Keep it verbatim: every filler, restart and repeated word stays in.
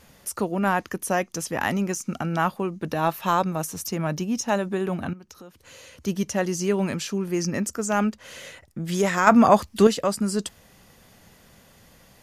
Corona hat gezeigt, dass wir einiges an Nachholbedarf haben, was das Thema digitale Bildung anbetrifft, Digitalisierung im Schulwesen insgesamt. Wir haben auch durchaus eine Situation,